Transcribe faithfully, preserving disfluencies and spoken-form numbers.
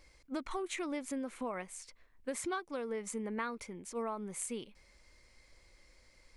The poacher lives in the forest. The smuggler lives in the mountains or on the sea.